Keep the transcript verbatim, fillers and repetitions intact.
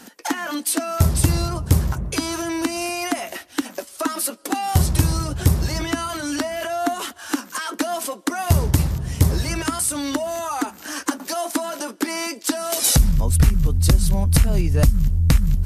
and I'm told to. I even mean it. If I'm supposed to leave me on a little, I'll go for broke. Leave me on some more, I'll go for the big jokes. Most people just won't tell you that